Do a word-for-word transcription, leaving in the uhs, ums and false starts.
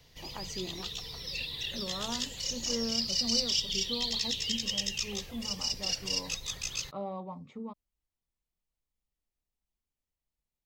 二次元了。有啊，就是好像我也有过，比如说我还挺喜欢一部动漫吧，叫做呃网球王。